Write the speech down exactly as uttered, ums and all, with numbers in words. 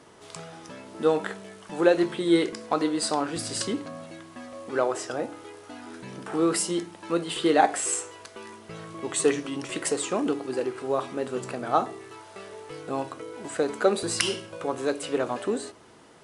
Donc vous la dépliez en dévissant juste ici, vous la resserrez. Vous pouvez aussi modifier l'axe, donc il s'agit d'une fixation, donc vous allez pouvoir mettre votre caméra. Donc vous faites comme ceci pour désactiver la ventouse.